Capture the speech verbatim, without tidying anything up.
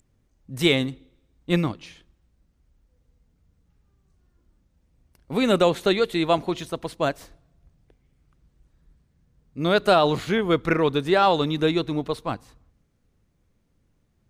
день и ночь. Вы иногда устаете, и вам хочется поспать. Но эта лживая природа дьявола не дает ему поспать.